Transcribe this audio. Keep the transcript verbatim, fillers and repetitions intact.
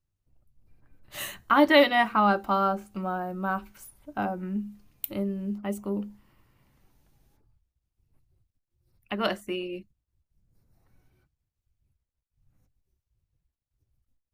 I don't know how I passed my maths um in high school. I got a C.